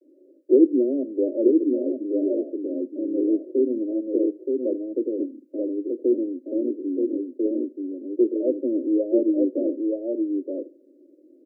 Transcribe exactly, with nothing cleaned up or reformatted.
Great land, a great land, and they were trading and also trading like fiction, and they were trading fantasy and fantasy, and it was ultimate reality, that reality that